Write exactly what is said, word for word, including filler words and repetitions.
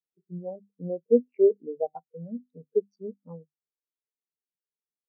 Notez que les appartements sont petits en haut.